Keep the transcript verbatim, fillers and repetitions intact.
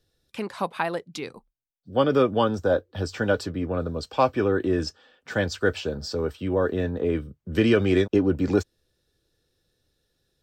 can Copilot do? One of the ones that has turned out to be one of the most popular is transcription. So if you are in a video meeting, it would be listening